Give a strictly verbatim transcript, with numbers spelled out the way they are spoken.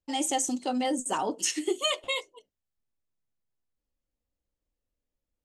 nesse assunto que eu me exalto.